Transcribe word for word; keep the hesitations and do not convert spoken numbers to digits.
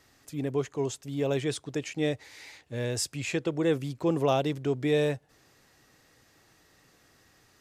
nebo školství, ale že skutečně spíše to bude výkon vlády v době